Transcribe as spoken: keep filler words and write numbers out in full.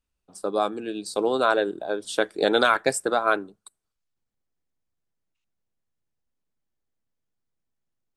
فبعمل الصالون على ال- على الشكل، يعني انا عكست بقى عني.